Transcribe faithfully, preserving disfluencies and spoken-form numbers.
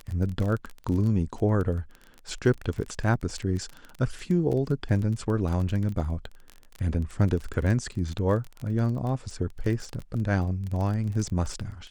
In the dark, gloomy corridor, stripped of its tapestries, a few old attendants were lounging about, and in front of Kerensky's door a young officer paced up and down, gnawing his mustache.